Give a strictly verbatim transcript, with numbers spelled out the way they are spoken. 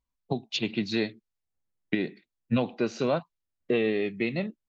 çok çekici bir noktası var. Ee, benim